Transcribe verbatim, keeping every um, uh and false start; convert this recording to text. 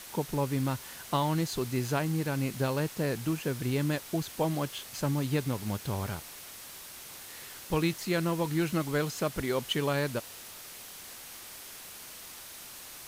zrakoplovima, a oni su dizajnirani da lete duže vrijeme uz pomoć samo jednog motora. Policija Novog Južnog Velsa priopćila je da